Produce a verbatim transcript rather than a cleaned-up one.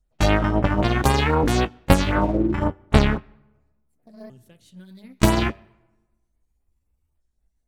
Infection on there.